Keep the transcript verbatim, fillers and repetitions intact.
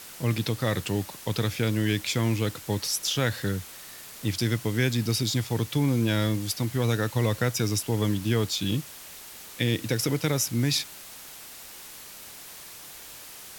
Olgi Tokarczuk o trafianiu jej książek pod strzechy i w tej wypowiedzi dosyć niefortunnie wystąpiła taka kolokacja ze słowem idioci. I, i tak sobie teraz myśl...